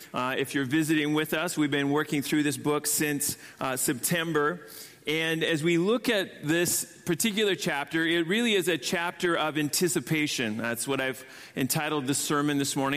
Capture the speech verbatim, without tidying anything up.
Uh, if you're visiting with us, we've been working through this book since uh, September. And as we look at this particular chapter, it really is a chapter of anticipation. That's what I've entitled the sermon this morning.